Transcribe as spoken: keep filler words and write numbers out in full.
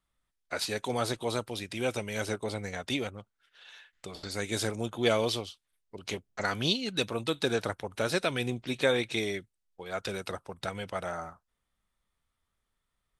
Así como hace cosas positivas, también hacer cosas negativas, ¿no? Entonces hay que ser muy cuidadosos, porque para mí de pronto el teletransportarse también implica de que pueda teletransportarme para,